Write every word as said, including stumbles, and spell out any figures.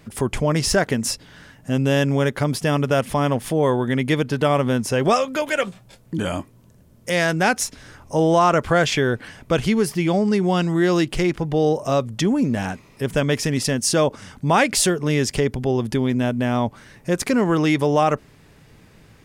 for twenty seconds. And then when it comes down to that final four, we're going to give it to Donovan and say, well, go get him. Yeah. And that's a lot of pressure. But he was the only one really capable of doing that, if that makes any sense. So Mike certainly is capable of doing that now. It's going to relieve a lot of